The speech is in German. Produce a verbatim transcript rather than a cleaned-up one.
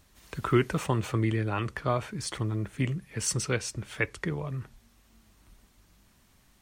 Der Köter von Familie Landgraf ist von den vielen Essensresten fett geworden.